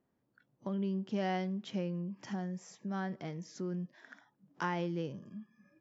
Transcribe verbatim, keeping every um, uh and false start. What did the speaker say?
Wong Lin Ken Cheng Tsang Man and Soon Ai Ling